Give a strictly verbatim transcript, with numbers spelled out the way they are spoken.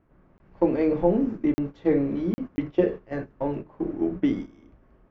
Hung Eng Hong, Lim Cherng Yih Richard and Ong Koh Bee.